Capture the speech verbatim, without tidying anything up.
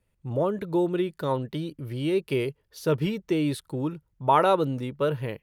Montgomery county, वीए के सभी तेईस स्कूल बाड़ाबंदी पर हैं।